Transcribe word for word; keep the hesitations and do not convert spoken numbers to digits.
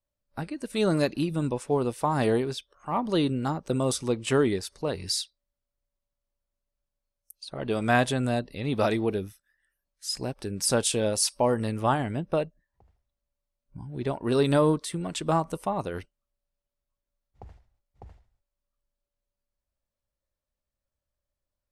I get the feeling that even before the fire, it was probably not the most luxurious place. It's hard to imagine that anybody would have slept in such a Spartan environment, but well, we don't really know too much about the father.